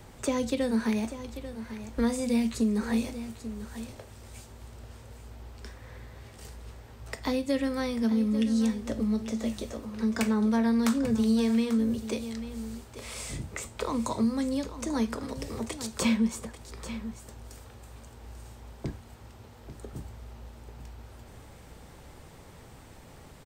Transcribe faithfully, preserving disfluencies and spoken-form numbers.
手上げるの早い。マジで飽きんの早い。アイドル前髪無理やんって思ってたけど、なんか南原の日の ディーエムエム 見てちょっとなんかあんま似合ってないかもと思って切っちゃいました。